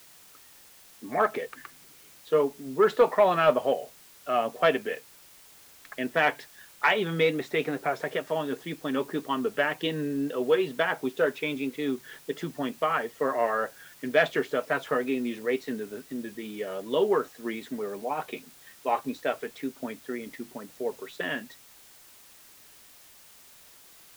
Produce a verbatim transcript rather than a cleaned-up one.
Market. So we're still crawling out of the hole uh, quite a bit. In fact, I even made a mistake in the past. I kept following the three point oh coupon, but back in a ways back, we started changing to the two point five for our investor stuff. That's where we're getting these rates into the into the uh, lower threes when we were locking, locking stuff at two point three and two point four percent.